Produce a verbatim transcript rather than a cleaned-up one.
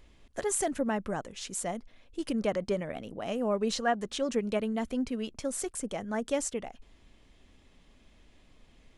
"Let us send for my brother," she said. "He can get a dinner anyway, or we shall have the children getting nothing to eat till six again, like yesterday."